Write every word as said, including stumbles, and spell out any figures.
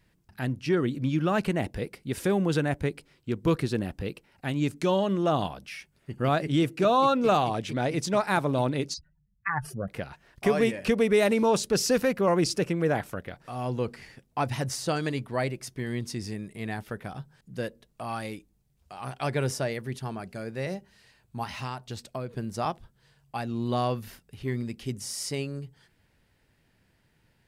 And jury, I mean, you like an epic. Your film was an epic. Your book is an epic. And you've gone large, right? You've gone large, mate. It's not Avalon. It's Africa. Could oh, we yeah. could we be any more specific, or are we sticking with Africa? Oh, look, I've had so many great experiences in, in Africa that I, I, I got to say, every time I go there, my heart just opens up. I love hearing the kids sing.